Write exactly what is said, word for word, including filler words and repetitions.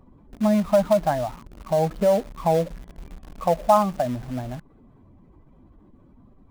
ไม่ค่อยเข้าใจว่ะเขาเคี้ยวเขาเขาคว้างใส่หนูทำไมนะ